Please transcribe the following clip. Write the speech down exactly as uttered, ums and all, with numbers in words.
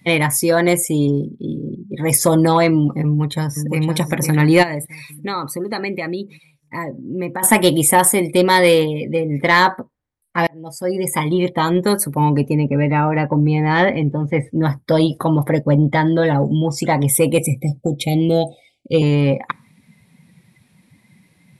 generaciones y, y resonó en, en, muchos, en, en muchas personalidades. No, absolutamente. A mí uh, me pasa que quizás el tema de, del trap, a ver, no soy de salir tanto, supongo que tiene que ver ahora con mi edad, entonces no estoy como frecuentando la música que sé que se está escuchando eh,